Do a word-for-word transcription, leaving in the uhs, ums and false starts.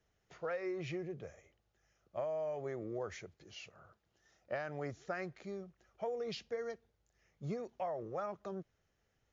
praise you today. Oh, we worship you, sir. And we thank you. Holy Spirit, you are welcome.